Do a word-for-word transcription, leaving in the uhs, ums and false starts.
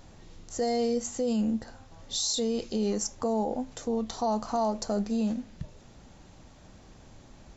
They think she is going to talk out again.